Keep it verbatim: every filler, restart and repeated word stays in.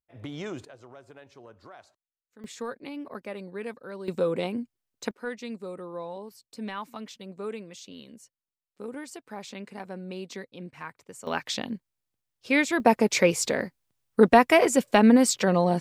be used as a residential address. From shortening or getting rid of early voting, to purging voter rolls, to malfunctioning voting machines, voter suppression could have a major impact this election. Here's Rebecca Traister. Rebecca is a feminist journalist